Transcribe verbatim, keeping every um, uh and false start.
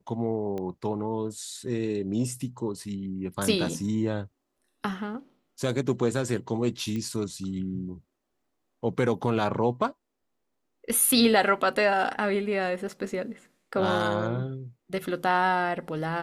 como tonos eh, místicos y de Sí, fantasía. ajá. O sea que tú puedes hacer como hechizos y... O pero con la ropa. Sí, la ropa te da habilidades especiales, como Ah, de flotar, volar.